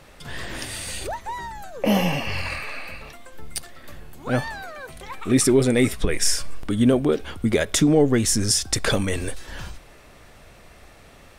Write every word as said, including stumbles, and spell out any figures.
Well, at least it wasn't eighth place. But you know what? We got two more races to come in